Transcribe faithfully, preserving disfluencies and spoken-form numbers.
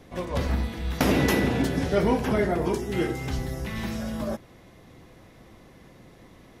这hoop 可以吗？hoop 对。